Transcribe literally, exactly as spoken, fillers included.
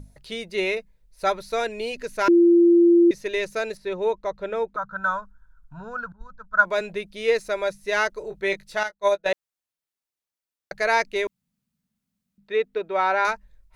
आँखि जे सबसँ नीक सांख्यिकीय विश्लेषण सेहो कखनहु कखनहु मूलभूत प्रबंधकीय समस्याक उपेक्षा कऽ दैत अछि जकरा केवल नेतृत्व द्वारा